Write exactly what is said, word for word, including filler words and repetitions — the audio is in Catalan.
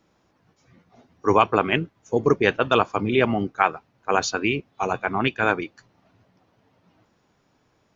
Probablement fou propietat de la família Montcada, que la cedí a la canònica de Vic.